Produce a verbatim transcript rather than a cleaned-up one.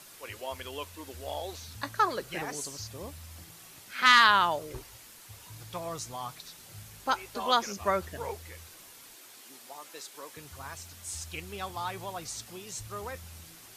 What, do you want me to look through the walls? I can't look through yes. the walls of a store. How? The door's locked. But the glass is broken. broken. You want this broken glass to skin me alive while I squeeze through it?